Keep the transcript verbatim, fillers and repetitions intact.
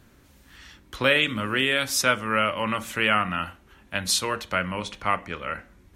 Play Maria Severa Onofriana and sort by most popular.